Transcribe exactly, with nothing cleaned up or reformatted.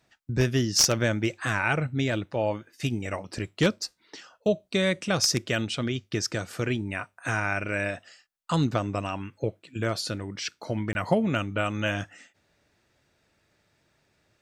bevisa vem vi är med hjälp av fingeravtrycket. Och eh, klassikern som vi icke ska förringa är eh, användarnamn och lösenordskombinationen. Den eh,